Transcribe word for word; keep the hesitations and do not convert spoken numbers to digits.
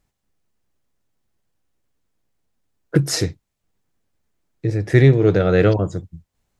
그치. 이제 드립으로 내가 내려가지고.